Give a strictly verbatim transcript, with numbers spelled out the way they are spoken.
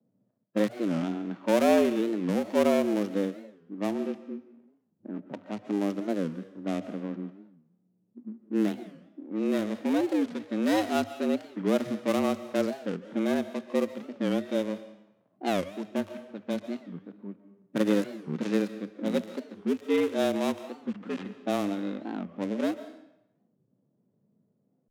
срещи на, на хора или на много хора, може да е двама души. Подкаста може да бъде да създава тревожност. Не. Не, в момента мисля се не. Аз нека си говорихме по-рано, аз казах, при мен е по-скоро притеснението е в... А, очаквах се част нещо да се случи. Преди да се случи. Преди да се случи. А вече като се случи, малко се подскръши става, нали, а, по-добре.